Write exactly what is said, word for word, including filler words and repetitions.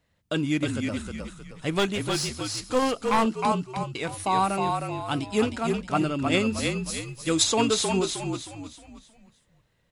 in hierdie gedig. Hy wil die verskil aantoon aan die ervaring aan die een kant wanneer 'n mens jou sondes moet